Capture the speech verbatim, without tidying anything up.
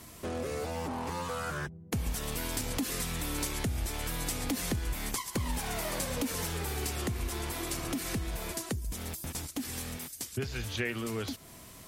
This is Jay Lewis.